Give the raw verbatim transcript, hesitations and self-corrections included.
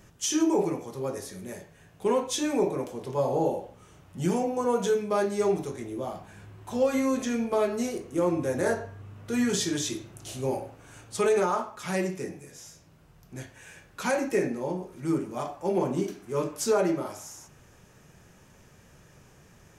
中国の言葉ですよね。この中国の言葉を日本語の順番に読むときにはこういう順番に読んでねという印、記号、それが返り点です、ね、返り点のルールは主によっつあります。